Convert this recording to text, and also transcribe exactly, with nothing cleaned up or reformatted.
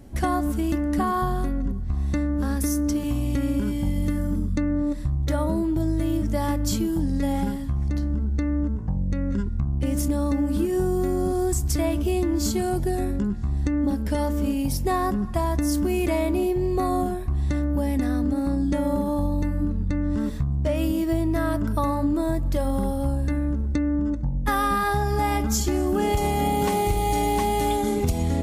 Coffee cup, I still don't believe that you left. It's no use taking sugar, my coffee's not that sweet anymore. When I'm alone, baby, knock on my door. I'll let you in.